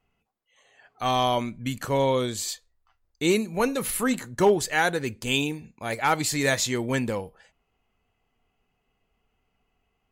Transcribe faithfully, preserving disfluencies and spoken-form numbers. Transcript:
Um, because in when the freak goes out of the game, like obviously that's your window.